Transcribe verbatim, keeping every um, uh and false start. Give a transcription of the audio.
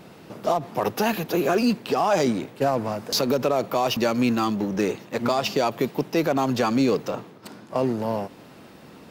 अब पढ़ता है कहता है यार ये क्या है, ये क्या बात है। सगतरा काश जामी नाम बूदे, काश के आपके कुत्ते का नाम जामी होता। अल्लाह